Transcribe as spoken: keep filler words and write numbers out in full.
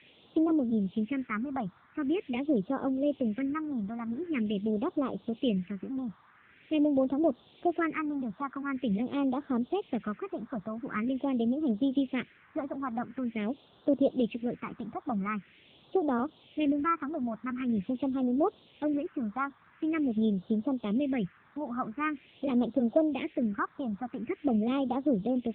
sinh năm một nghìn chín trăm tám mươi bảy, cho biết đã gửi cho ông Lê Tùng Vân năm nghìn đô la Mỹ nhằm để bù đắp lại số tiền cho diễm my. Ngày bốn tháng một, cơ quan an ninh điều tra công an tỉnh Long An đã khám xét và có quyết định khởi tố vụ án liên quan đến những hành vi vi phạm lợi dụng hoạt động tôn giáo, từ thiện để trục lợi tại tỉnh thất Bồng Lai. Trước đó, ngày ba tháng mười một năm hai nghìn không trăm hai mươi mốt, ông Nguyễn Trường Giang, sinh năm một nghìn chín trăm tám mươi bảy, ngụ Hậu Giang, là mạnh thường quân đã từng góp tiền cho tỉnh thất Bồng Lai đã gửi đơn tố